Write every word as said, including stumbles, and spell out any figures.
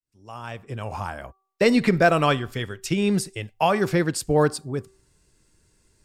live in Ohio. Then you can bet on all your favorite teams in all your favorite sports with